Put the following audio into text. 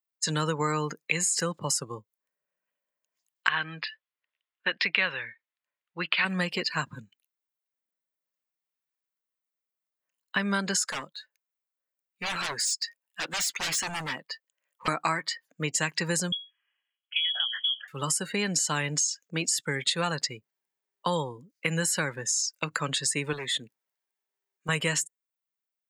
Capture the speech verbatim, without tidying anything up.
another world is still possible, and that together we can make it happen. I'm Manda Scott, your host at this place on the net where art meets activism, philosophy and science meets spirituality, all in the service of conscious evolution. My guest